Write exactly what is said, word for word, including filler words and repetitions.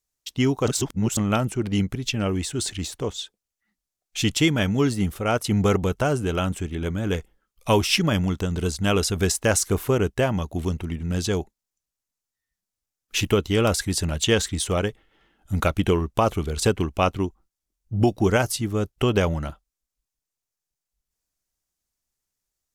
Știu că nu sunt lanțuri din pricina lui Iisus Hristos. Și cei mai mulți din frați îmbărbătați de lanțurile mele au și mai multă îndrăzneală să vestească fără teamă cuvântul lui Dumnezeu. Și tot el a scris în aceea scrisoare, în capitolul patru, versetul patru, bucurați-vă totdeauna.